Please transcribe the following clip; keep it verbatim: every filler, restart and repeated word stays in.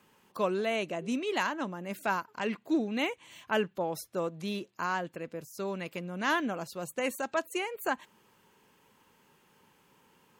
collega di Milano, ma ne fa alcune al posto di altre persone che non hanno la sua stessa pazienza.